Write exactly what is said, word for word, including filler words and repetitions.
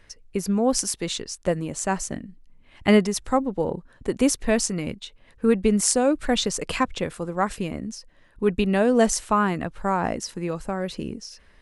is more suspicious than the assassin, and it is probable that this personage, who had been so precious a capture for the ruffians, would be no less fine a prize for the authorities.